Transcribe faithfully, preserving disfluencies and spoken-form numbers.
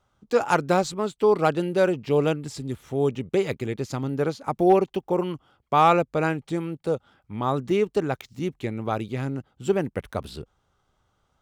تہٕ ارداہَس منٛز توٚر راجندر چولن سٕنٛدِ فوج بیٚیہ اکہِ لٹہِ سمندرس اپور تہٕ کوٚرُن پال پلانتھیرم تہٕ مالدیو تہٕ لکشدیپ کٮ۪ن واریٛاہن زُوین پٮ۪ٹھ قبضہٕ۔